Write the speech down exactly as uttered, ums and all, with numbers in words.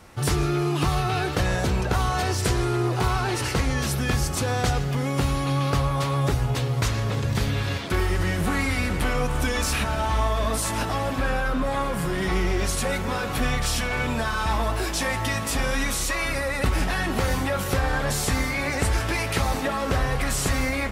Take my picture now, shake it till you see it, and when your fantasies become your legacy.